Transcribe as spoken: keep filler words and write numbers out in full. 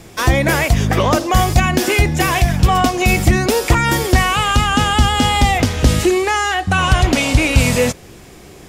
ไอ้นายโปรดมองกันที่ใจมองให้ถึงข้างในถึงหน้าตาไม่ดี